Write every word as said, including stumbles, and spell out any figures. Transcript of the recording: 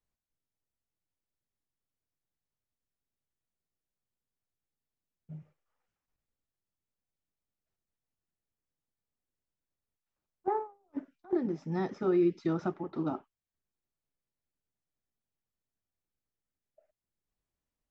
あー、あるんですね。そういう一応サポートが。